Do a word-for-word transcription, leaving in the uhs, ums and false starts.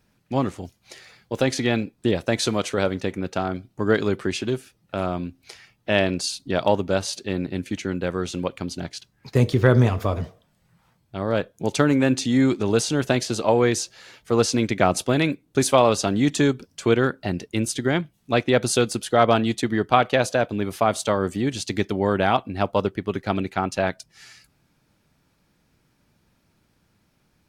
Wonderful. Well, thanks again. Yeah, thanks so much for having taken the time. We're greatly appreciative. Um, and yeah, all the best in, in future endeavors and what comes next. Thank you for having me on, Father. All right. Well, turning then to you, the listener, thanks as always for listening to Godsplaining. Please follow us on YouTube, Twitter, and Instagram. Like the episode, subscribe on YouTube or your podcast app, and leave a five-star review just to get the word out and help other people to come into contact